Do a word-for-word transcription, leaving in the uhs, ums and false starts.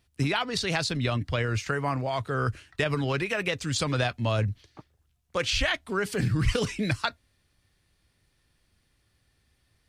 he obviously has some young players, Trayvon Walker, Devin Lloyd. They got to get through some of that mud. But Shaq Griffin really not